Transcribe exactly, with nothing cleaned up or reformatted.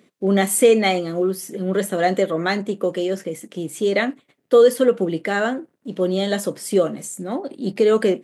una cena en un, en un restaurante romántico que ellos quisieran, todo eso lo publicaban y ponían las opciones, ¿no? Y creo que